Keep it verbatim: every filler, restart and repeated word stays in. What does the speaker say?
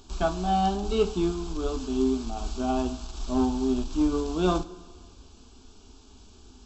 Come and if you will be my bride, oh, if you will